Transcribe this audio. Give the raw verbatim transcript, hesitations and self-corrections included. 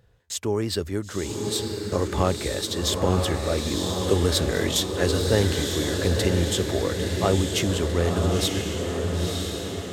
Stories of Your Dreams. Our podcast is sponsored by you, the listeners. As a thank you for your continued support, I would choose a random listener.